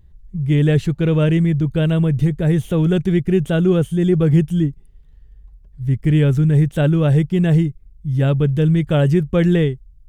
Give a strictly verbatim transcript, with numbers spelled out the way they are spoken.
गेल्या शुक्रवारी मी दुकानामध्ये काही सवलत विक्री चालू असलेली बघितली. विक्री अजूनही चालू आहे की नाही याबद्दल मी काळजीत पडलेय.